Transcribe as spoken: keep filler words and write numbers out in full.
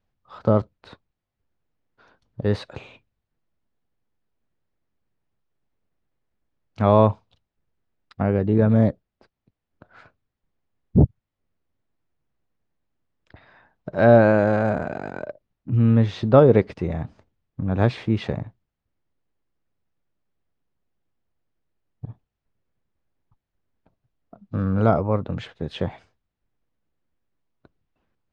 اخترت. اسأل. اه. حاجة دي جماد. آه مش دايركت يعني، ملهاش فيشة يعني. مم، لا برضه مش بتتشحن.